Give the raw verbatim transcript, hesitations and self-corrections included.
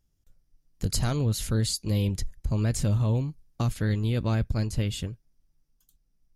The town was first named Palmetto Home after a nearby plantation.